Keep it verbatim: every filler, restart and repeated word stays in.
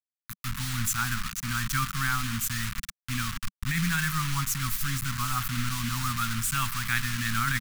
the goal inside of us. You know, I joke around and say, you know, maybe not everyone wants to go freeze their butt off in the middle of nowhere by themselves like I did in Antarctica.